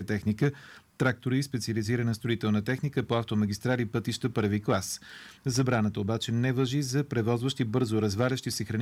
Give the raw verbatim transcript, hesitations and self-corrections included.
техника, трактори и специализирана строителна техника по автомагистрали, пътища първи клас. Забраната обаче не важи за превозващи бързо развалящи се храни